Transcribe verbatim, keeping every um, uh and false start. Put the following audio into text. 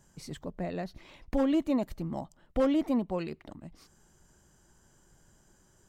της κοπέλας, πολύ την εκτιμώ, πολύ την υπολείπτομαι.